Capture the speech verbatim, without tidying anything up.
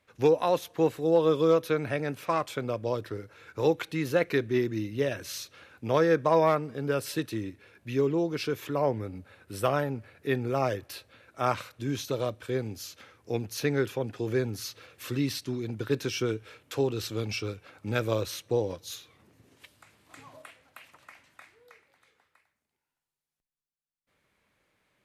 Wo Auspuffrohre rührten, hängen Pfadfinderbeutel. Ruck die Säcke, Baby, yes. Neue Bauern in der City, biologische Pflaumen, Sein in Leid. Ach, düsterer Prinz, umzingelt von Provinz, fließt du in britische Todeswünsche, never sports.